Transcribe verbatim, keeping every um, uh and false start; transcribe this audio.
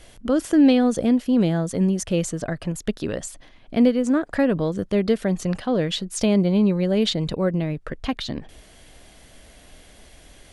Both the males and females in these cases are conspicuous, and it is not credible that their difference in color should stand in any relation to ordinary protection.